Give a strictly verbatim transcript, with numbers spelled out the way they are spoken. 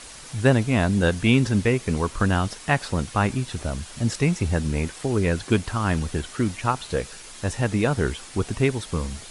Then again, the beans and bacon were pronounced excellent by each of them, and Stacy had made fully as good time with his crude chopsticks as had the others with the tablespoons.